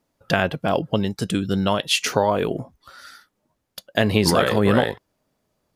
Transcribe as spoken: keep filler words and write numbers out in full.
dad about wanting to do the Knight's Trial, and he's right, like, "Oh, you're right. not